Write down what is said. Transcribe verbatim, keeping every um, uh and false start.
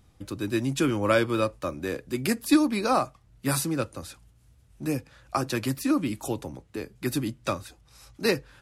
で、で、日曜日もライブだったんで、で、月曜日が休みだったんですよ。で、あ、じゃあ月曜日行こうと思って、月曜日行ったんですよ。で、